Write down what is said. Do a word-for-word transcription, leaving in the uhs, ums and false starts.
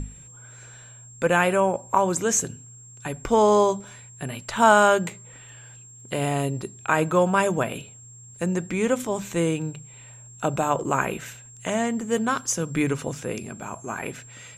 But I don't always listen. I pull and I tug and I go my way. And the beautiful thing about life and the not so beautiful thing about life